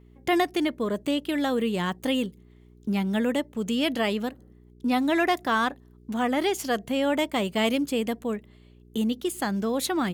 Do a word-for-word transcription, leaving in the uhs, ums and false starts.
പട്ടണത്തിന് പുറത്തേക്കുള്ള ഒരു യാത്രയിൽ ഞങ്ങളുടെ പുതിയ ഡ്രൈവർ ഞങ്ങളുടെ കാർ വളരെ ശ്രദ്ധയോടെ കൈകാര്യം ചെയ്തപ്പോൾ എനിക്ക് സന്തോഷമായി.